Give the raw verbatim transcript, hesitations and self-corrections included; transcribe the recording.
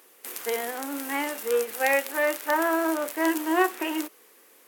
Soon as these words were spoken, the pain